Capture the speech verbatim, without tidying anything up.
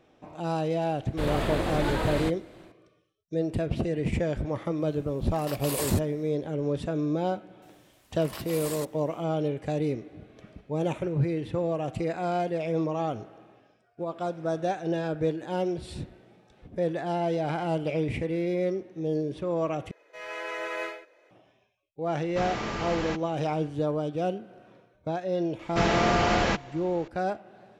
آيات من القرآن الكريم من تفسير الشيخ محمد بن صالح العثيمين المسمى تفسير القرآن الكريم، ونحن في سورة آل عمران، وقد بدأنا بالأمس في الآية العشرين من سورة، وهي قول الله عز وجل: فإن حاجوك